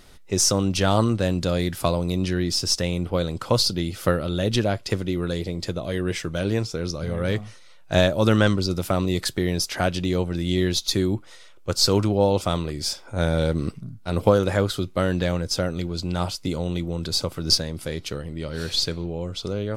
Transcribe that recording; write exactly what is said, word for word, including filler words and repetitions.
His son John then died following injuries sustained while in custody for alleged activity relating to the Irish Rebellion. So there's the I R A. Uh, other members of the family experienced tragedy over the years too, but so do all families. Um, and while the house was burned down, it certainly was not the only one to suffer the same fate during the Irish Civil War. So there you go.